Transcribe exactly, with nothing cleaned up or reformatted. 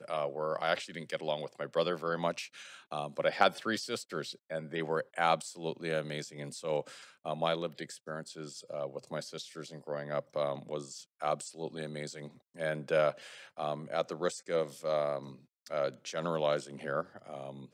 uh, where I actually didn't get along with my brother very much, uh, but I had three sisters, and they were absolutely amazing. And so uh, my lived experiences uh, with my sisters and growing up um, was absolutely amazing. And uh, um, at the risk of um, uh, generalizing here, um,